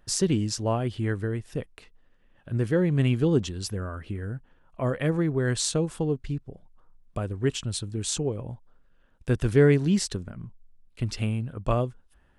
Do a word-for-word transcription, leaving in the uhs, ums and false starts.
Cities lie here very thick, and the very many villages there are here are everywhere so full of people, by the richness of their soil, that the very least of them contain above